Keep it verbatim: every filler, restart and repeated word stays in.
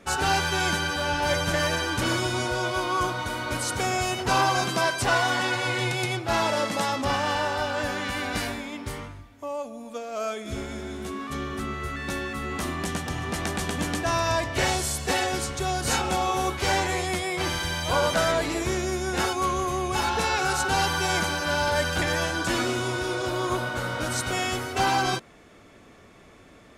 There's nothing I can do but spend all of my time out of my mind over you. And I guess there's just no getting over you. And there's nothing I can do but spend all of